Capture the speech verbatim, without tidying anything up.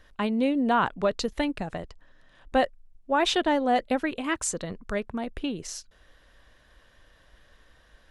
I knew not what to think of it. But why should I let every accident break my peace?